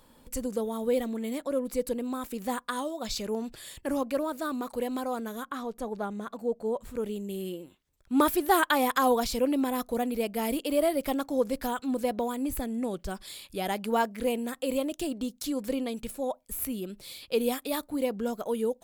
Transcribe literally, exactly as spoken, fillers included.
thutha wa wira munene uri rutitwo ni mafitha a Gaceru na ruhonge rwa thama kuria maronaga ahota guthama guku bururi-ini. Mafitha aya a Gaceru ni marakuranire ngari iria irerikana kuhuthika muthemba wa Nissan Note ya rangi wa grey na iria ni K D Q three ninety-four C iria yakuire blogger uyu